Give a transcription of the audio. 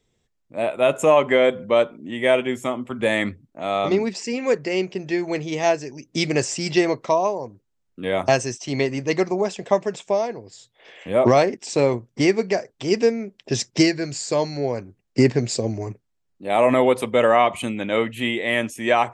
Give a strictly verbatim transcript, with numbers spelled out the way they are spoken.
That, that's all good, but you got to do something for Dame. Um, I mean, we've seen what Dame can do when he has even a C J McCollum yeah. as his teammate. They go to the Western Conference Finals, yep. right? So give a guy, give him, just give him someone. Give him someone. Yeah, I don't know what's a better option than O G and Siakam